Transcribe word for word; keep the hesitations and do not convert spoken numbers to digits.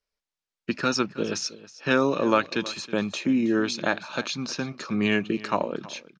Because of this, Hill elected to spend two years at Hutchinson Community College.